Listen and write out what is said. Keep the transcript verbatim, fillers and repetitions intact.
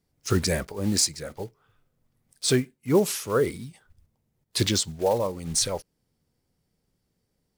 for example, in this example. So you're free to just wallow in self